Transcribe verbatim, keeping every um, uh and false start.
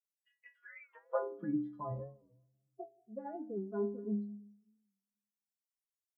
It's very different for each client. It's very different for each